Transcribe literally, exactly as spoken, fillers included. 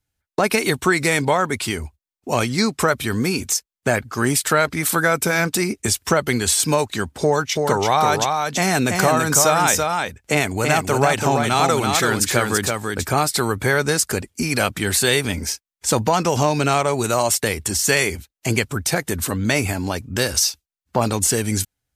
Like at your pregame barbecue. While you prep your meats, that grease trap you forgot to empty is prepping to smoke your porch, porch garage, garage, and the, and car, the inside. car inside. And without and the without right the home right and auto home insurance, insurance coverage, coverage, the cost to repair this could eat up your savings. So bundle home and auto with Allstate to save and get protected from mayhem like this. Bundled savings